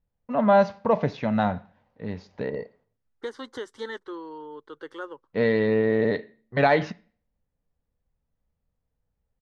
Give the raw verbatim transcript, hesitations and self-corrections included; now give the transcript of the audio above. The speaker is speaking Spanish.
uno más profesional. Este, ¿Qué switches tiene tu, tu teclado? eh, mira, ahí sí